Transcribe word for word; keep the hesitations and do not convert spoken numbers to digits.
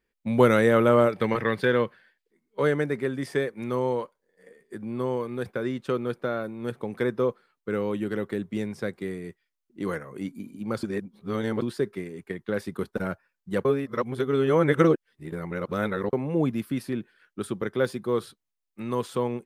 Bueno, ahí hablaba Tomás Roncero. Obviamente que él dice no, eh, no, no está dicho, no está, no es concreto, pero yo creo que él piensa que, y bueno, y, y, y más de Matuse que, que el clásico está ya muy difícil. Los superclásicos no son